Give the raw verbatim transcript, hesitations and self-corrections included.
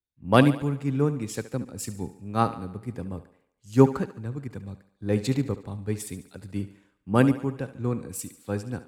ꯃꯅꯤꯄꯨꯔꯒꯤ ꯂꯣꯟꯒꯤ ꯁꯛꯇꯝ ꯑꯁꯤꯕꯨ ꯉꯥꯛꯅꯕꯒꯤꯗꯃꯛ ꯌꯣꯛꯈꯠꯅꯕꯒꯤꯗꯃꯛ ꯂꯩꯖꯔꯤꯕ ꯄꯥꯝꯕꯩꯁꯤꯡ ꯑꯗꯨꯗꯤ ꯃꯅꯤꯄꯨꯔꯗ ꯂꯣꯟ ꯑꯁꯤ ꯐꯖꯅ